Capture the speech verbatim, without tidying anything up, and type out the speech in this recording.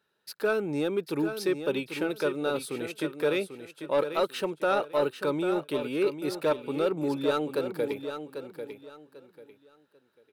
इसका नियमित रूप से परीक्षण करना सुनिश्चित करें और अक्षमता और कमियों के लिए इसका पुनर्मूल्यांकन करें।